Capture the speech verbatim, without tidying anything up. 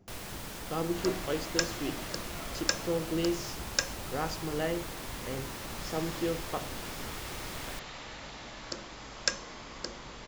barbecued oysters with chipotle glaze, ras malai, and samgyeopsal.